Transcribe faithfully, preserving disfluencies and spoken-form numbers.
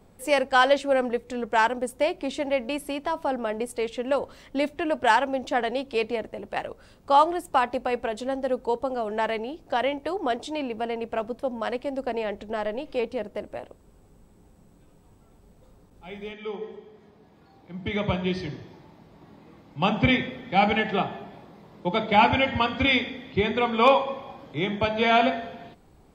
కేసీఆర్ కాళేశ్వరం లిఫ్టులు ప్రారంభిస్తే కిషన్ రెడ్డి సీతాఫల్ మండి స్టేషన్లో లిఫ్టులు ప్రారంభించాడని కేటీఆర్ తెలిపారు. కాంగ్రెస్ పార్టీపై ప్రజలందరూ కోపంగా ఉన్నారని, కరెంటు మంచినీళ్లు ఇవ్వలేని ప్రభుత్వం మనకెందుకని అంటున్నారని కేటీఆర్ తెలిపారు. ఐదేళ్లు ఎంపీగా పనిచేసిండు, మంత్రి కేబినెట్లా. ఒక కేబినెట్ మంత్రి కేంద్రంలో ఏం పని చేయాలి?